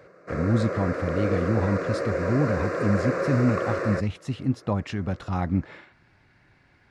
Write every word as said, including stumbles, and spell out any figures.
Der Musiker und Verleger Johann Christoph Bode hat ihn siebzehnhundertachtundsechzig ins Deutsche übertragen.